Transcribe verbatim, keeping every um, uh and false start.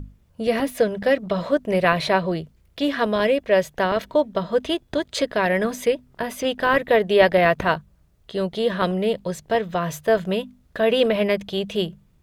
यह सुनकर बहुत निराशा हुई कि हमारे प्रस्ताव को बहुत ही तुच्छ कारणों से अस्वीकार कर दिया गया था, क्योंकि हमने उस पर वास्तव में कड़ी मेहनत की थी।